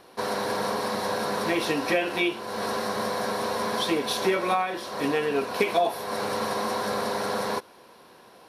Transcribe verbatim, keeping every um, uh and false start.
nice and gently. See it stabilise, and then it'll kick off.